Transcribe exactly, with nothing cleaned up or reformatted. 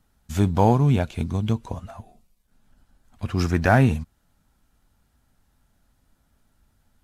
wyboru, jakiego dokonał. Otóż wydaje